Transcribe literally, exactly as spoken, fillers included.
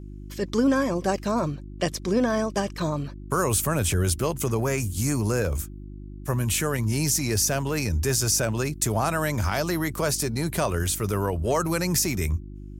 at Blue Nile dot com. That's Blue Nile dot com. Burrow's furniture is built for the way you live. From ensuring easy assembly and disassembly to honoring highly requested new colors for their award-winning seating,